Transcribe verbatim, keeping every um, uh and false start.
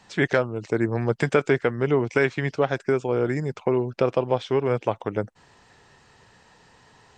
مش بيكمل تقريبا، هما اتنين تلاتة يكملوا وتلاقي في مية واحد كده صغيرين يدخلوا تلات أربع شهور ونطلع كلنا.